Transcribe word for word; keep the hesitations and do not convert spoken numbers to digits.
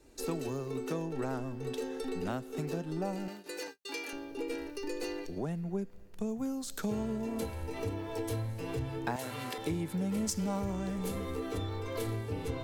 The world go round, nothing but love. When whippoorwills call and evening is nigh,